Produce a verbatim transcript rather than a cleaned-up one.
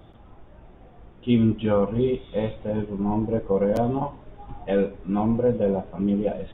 Kim Jo-ri, este es un nombre coreano, el nombre de la familia es